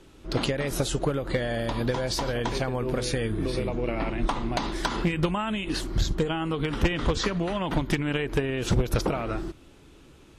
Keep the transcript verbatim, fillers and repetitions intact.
Chiarezza su quello che deve essere, diciamo, il proseguo, dove sì. lavorare, insomma. E domani, sperando che il tempo sia buono, continuerete su questa strada?